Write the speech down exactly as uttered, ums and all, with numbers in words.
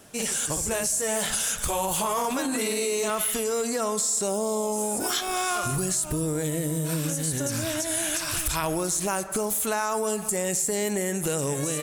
A blessing called harmony. I feel your soul whispering. Powers like a flower dancing in the wind.